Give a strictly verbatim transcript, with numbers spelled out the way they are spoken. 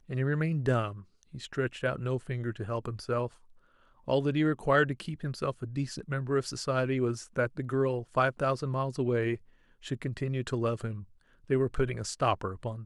and he remained dumb. He stretched out no finger to help himself. All that he required to keep himself a decent member of society was that the girl five thousand miles away should continue to love him. They were putting a stopper upon